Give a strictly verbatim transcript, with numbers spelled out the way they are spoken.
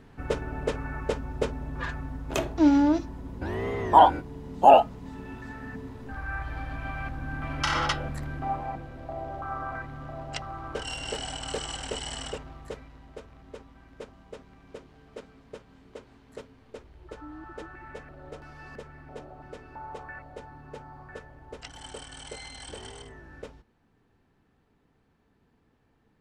Mm. Oh. Oh.